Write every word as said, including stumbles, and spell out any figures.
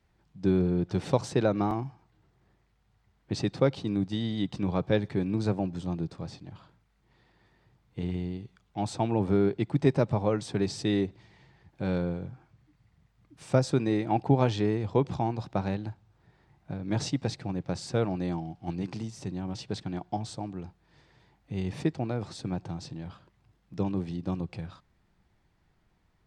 de te forcer la main, mais c'est toi qui nous dis et qui nous rappelle que nous avons besoin de toi, Seigneur. Et ensemble, on veut écouter ta parole, se laisser euh, façonner, encourager, reprendre par elle. Euh, merci parce qu'on n'est pas seul, on est en, en Église, Seigneur. Merci parce qu'on est ensemble. Et fais ton œuvre ce matin, Seigneur, dans nos vies, dans nos cœurs.